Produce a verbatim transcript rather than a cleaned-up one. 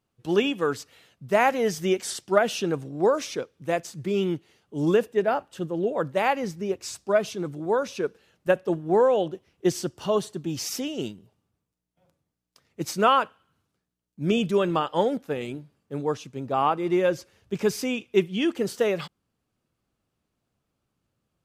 believers, that is the expression of worship that's being lifted up to the Lord. That is the expression of worship that the world is supposed to be seeing. It's not me doing my own thing and worshiping God. It is because, see, if you can stay at home